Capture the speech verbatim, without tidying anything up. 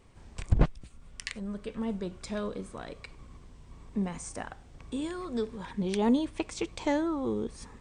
And look at my big toe is like messed up. Ew, did you need to fix your toes?